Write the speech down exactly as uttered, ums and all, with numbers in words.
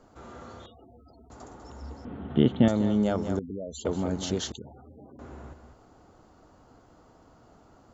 Песня меня влюблялся в мальчишки.